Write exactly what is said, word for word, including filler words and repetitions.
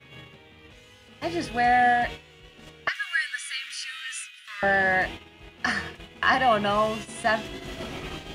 I just wear... I've been wearing the same shoes for, I don't know, seven...